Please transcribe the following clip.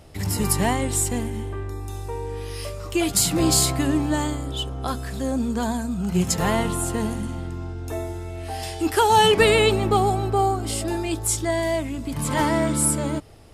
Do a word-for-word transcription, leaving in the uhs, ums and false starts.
Tüterse geçmiş günler aklından geçerse, kalbin bomboş ümitler biterse,